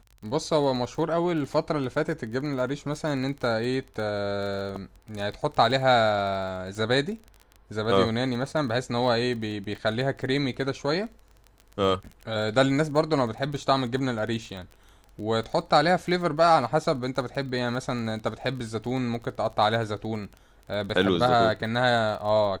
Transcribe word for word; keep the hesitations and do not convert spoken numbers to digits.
بص، هو مشهور قوي الفترة اللي فاتت الجبنة القريش، مثلا ان انت ايه ت... يعني تحط عليها زبادي زبادي اه. يوناني مثلا، بحيث ان هو ايه بي... بيخليها كريمي كده شوية. اه. آه، ده للناس برضو اللي ما بتحبش طعم الجبنة القريش يعني. وتحط عليها فليفر بقى على حسب انت بتحب ايه، يعني مثلا انت بتحب الزيتون ممكن تقطع عليها زيتون. آه، حلو بتحبها الزيتون. كأنها اه